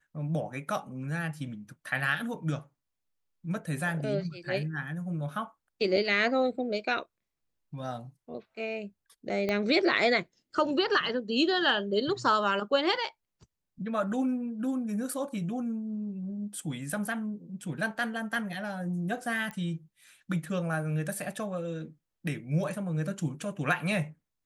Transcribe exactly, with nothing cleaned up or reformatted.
Ờ, bỏ cái cọng ra thì mình thái lá cũng được, mất thời gian tí ờ nhưng mà chỉ thái lấy lá nó không nó hóc. chỉ lấy lá thôi, không lấy cọng. Vâng. Ok, đây đang viết lại đây này, không viết lại một tí nữa là đến lúc sờ vào là quên hết đấy. Nhưng mà đun đun cái nước sốt thì đun sủi răm răm, sủi lan tăn lan tăn cái là nhấc ra thì bình thường là người ta sẽ cho vào- để nguội xong rồi người ta chủ cho tủ lạnh ấy.